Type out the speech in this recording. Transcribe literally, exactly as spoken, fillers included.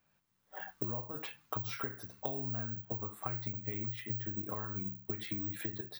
Robert conscripted all men of a fighting age into the army which he refitted.